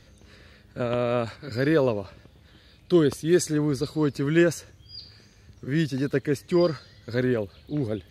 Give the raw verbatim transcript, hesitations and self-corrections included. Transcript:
э, горелого. То есть, если вы заходите в лес, видите, где-то костер горел, уголь,